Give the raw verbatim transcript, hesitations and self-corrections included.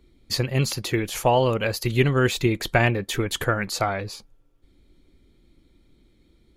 and institutes followed as the university expanded to its current size.